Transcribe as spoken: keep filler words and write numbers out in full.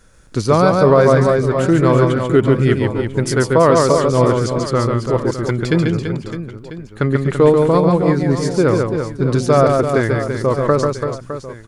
Desire arises from the true knowledge of good and evil, insofar as such knowledge is concerned what is contingent, can be controlled far more easily still than desire for things that are present.